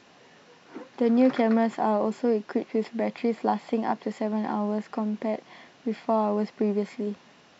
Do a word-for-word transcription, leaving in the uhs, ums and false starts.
the new cameras are also equipped with batteries lasting up to Seven hours compared with four hours previously